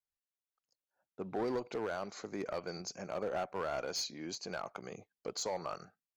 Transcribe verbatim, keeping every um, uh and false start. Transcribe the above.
The boy looked around for the ovens and other apparatus used in alchemy, but saw none.